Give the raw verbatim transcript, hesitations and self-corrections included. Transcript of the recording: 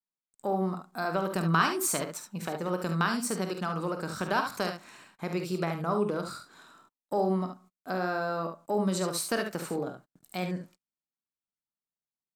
om uh, welke mindset, in feite welke mindset heb ik nodig, welke gedachten heb ik hierbij nodig om, uh, om mezelf sterk te voelen. En